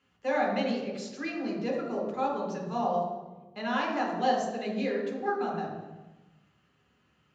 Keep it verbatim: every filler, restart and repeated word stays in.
There are many extremely difficult problems involved, and I have less than a year to work on them.